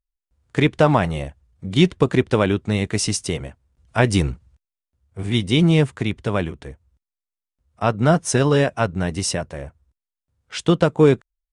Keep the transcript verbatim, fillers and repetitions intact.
Криптомания. Гид по криптовалютной экосистеме. один. Введение в криптовалюты. одна целая одна десятая. Что такое